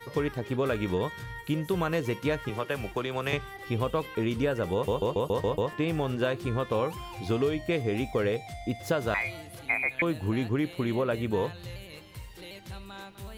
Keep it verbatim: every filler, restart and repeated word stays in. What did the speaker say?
কৰি থাকিব লাগিব কিন্তু মানে যেতিয়া সিহঁতে মুকলি মনে সিহঁতক এৰি দিয়া যাব তেই মন যায় সিহঁতৰ জলৈকে হেৰি কৰে ইচ্ছা যায় ঘূৰি ঘূৰি ফুৰিব লাগিব